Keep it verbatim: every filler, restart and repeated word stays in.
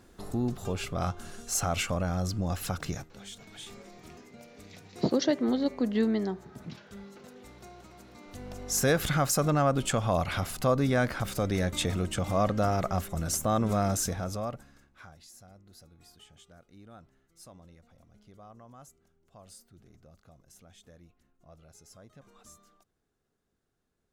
خوب، خوش و سرشار از موفقیت дошта бошед. Слушать музыку Дюмина. صفر هفتصد و نود و چهار هفتاد و یک هفتاد و یک چهل و چهار در افغانستان و سه هزار و هشتصد دویست و بیست و شش در ایران. سامانه پیامکی برنامه است پارس تودی دات کام اسلش دری آدرس سایت ماست.